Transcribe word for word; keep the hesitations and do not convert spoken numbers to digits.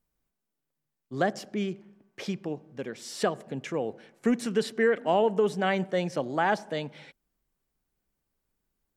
Let's be people that are self-controlled. Fruits of the Spirit, all of those nine things. The last thing